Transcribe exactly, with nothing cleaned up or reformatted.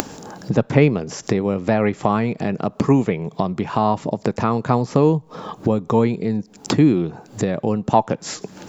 The payments they were verifying and approving on behalf of the town council were going into their own pockets.